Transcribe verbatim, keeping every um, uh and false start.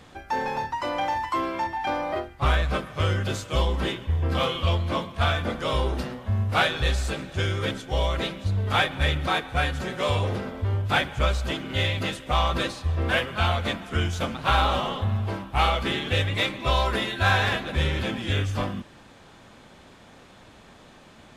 I have heard a story a long, long time ago. I listened to its warnings, I made my plans to go. I'm trusting in his promise, and I'll get through somehow. I'll be living in glory land a million years from now.